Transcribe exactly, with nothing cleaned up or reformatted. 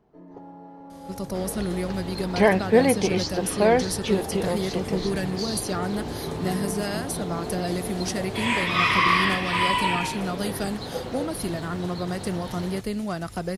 تتواصل اليوم بجماعة الرئاسة التونسية جلسة الافتتاحية حضورا واسعا ناهز سبعة آلاف مشارك بين نقابيين ومئة وعشرين ضيفا ممثلا عن منظمات وطنية ونقابات